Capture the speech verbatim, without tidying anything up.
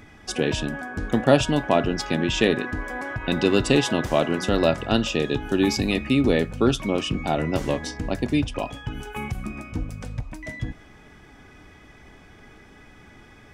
Compressional quadrants can be shaded, and dilatational quadrants are left unshaded, producing a P-wave burst motion pattern that looks like a beach ball.